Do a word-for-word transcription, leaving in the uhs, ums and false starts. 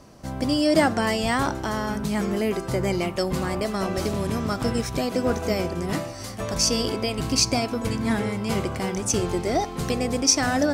പിന്നെ ഈ ഒരു അബായ ഞങ്ങൾ എടുത്തതല്ല കേട്ടോ, ഉമ്മാൻ്റെ മാമൻ്റെ മോനും ഉമ്മാക്കൊക്കെ ഇഷ്ടമായിട്ട് കൊടുത്തായിരുന്നു. പക്ഷേ ഇതെനിക്കിഷ്ടമായപ്പോൾ പിന്നെ ഞാൻ തന്നെ എടുക്കുകയാണ് ചെയ്തത്. പിന്നെ ഇതിൻ്റെ ഷാൾ